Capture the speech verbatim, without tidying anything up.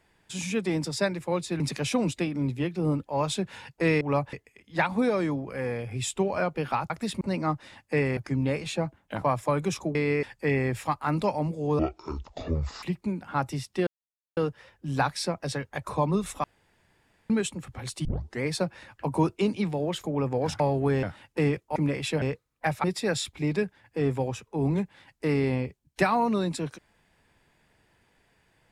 Så synes jeg, det er interessant i forhold til integrationsdelen i virkeligheden også. Øh, jeg hører jo øh, historier, beretninger, øh, gymnasier ja. fra folkeskole, øh, fra andre områder. Konflikten har decideret lagt sig, altså er kommet fra Mellemøsten, fra Palæstina og Gaza, og gået ind i vores skoler, vores ja. og, øh, øh, og gymnasier, øh, er faktisk til at splitte øh, vores unge. Øh, der er jo noget interessant.